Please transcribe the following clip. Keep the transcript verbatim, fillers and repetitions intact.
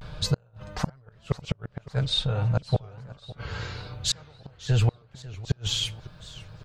is the primary source of repentance. Uh, that's why several places where this is